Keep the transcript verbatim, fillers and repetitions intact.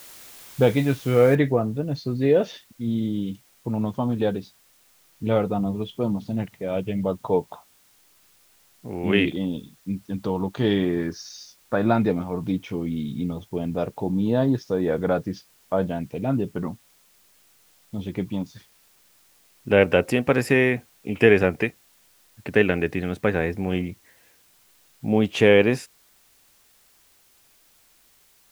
Vea que yo estuve averiguando en estos días y con unos familiares. La verdad, nosotros podemos tener que allá en Bangkok Uy, y, en, en todo lo que es Tailandia, mejor dicho, y, y nos pueden dar comida y estadía gratis allá en Tailandia, pero no sé qué piense. la verdad sí me parece interesante que Tailandia tiene unos paisajes muy, muy chéveres.